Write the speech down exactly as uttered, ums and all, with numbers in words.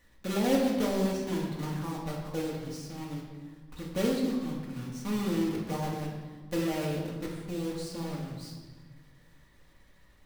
The laird had always had to my heart by called his song, but of those who hearken, some read rather the lay of the Four Sorrows.